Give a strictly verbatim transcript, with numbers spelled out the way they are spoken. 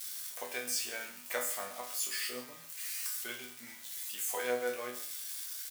potenziellen Gaffern abzuschirmen, bildeten die Feuerwehrleute